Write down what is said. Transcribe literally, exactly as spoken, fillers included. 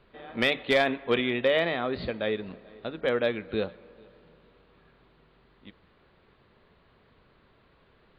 മേയ്ക്കാൻ ഒരു ഇടയനെ ആവശ്യമുണ്ടായിരുന്നു. അതിപ്പോൾ എവിടെ കിട്ടുക?